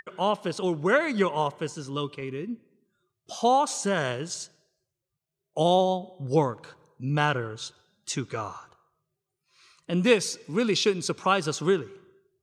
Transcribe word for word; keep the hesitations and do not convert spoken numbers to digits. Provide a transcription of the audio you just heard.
office or where your office is located, Paul says all work matters to God. And this really shouldn't surprise us, really.